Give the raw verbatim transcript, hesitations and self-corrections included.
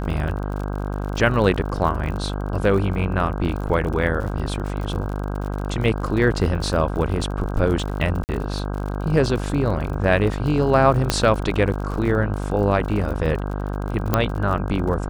man generally declines, although he may not be quite aware of his refusal, to make clear to himself what his proposed end is. He has a feeling that if he allowed himself to get a clear and full idea of it, it might not be worth